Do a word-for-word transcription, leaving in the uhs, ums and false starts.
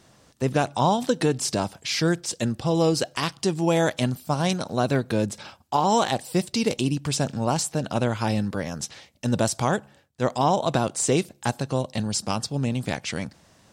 They've got all the good stuff, shirts and polos, activewear, and fine leather goods, all at fifty to eighty percent less than other high-end brands. And the best part? They're all about safe, ethical, and responsible manufacturing.